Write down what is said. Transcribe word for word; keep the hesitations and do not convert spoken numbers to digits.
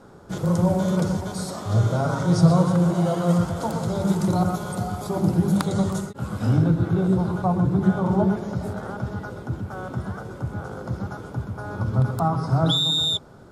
Daar is er als we dan toch niet graag zo'n goed zitten. In het eerste van de Victor Rob. Met paashuis.